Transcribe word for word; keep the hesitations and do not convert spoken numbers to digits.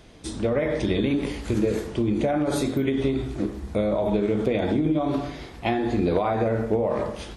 Directly linked to the to internal security uh, of the European Union and in the wider world.